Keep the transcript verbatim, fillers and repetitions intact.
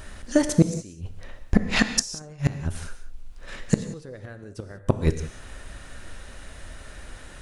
Let me see. Perhaps I have. She put her hand into her pocket.